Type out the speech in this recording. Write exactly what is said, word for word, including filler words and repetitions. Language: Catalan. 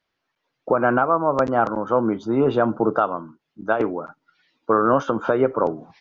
Quan anàvem a banyar-nos al migdia ja en portàvem, d'aigua, però no se'n feia prou.